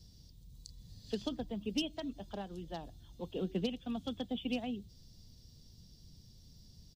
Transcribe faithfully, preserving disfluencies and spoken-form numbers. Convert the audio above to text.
في السلطة التنفيذية تم إقرار وزارة، وكذلك ثم سلطة تشريعية.